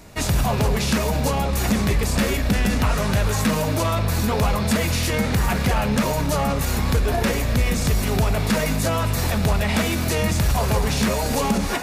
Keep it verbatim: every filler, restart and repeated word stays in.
I'll always show up and make a statement. I don't ever slow up, no I don't take shit. I got no love for the fakeness. If you wanna play tough and wanna hate this, I'll always show up.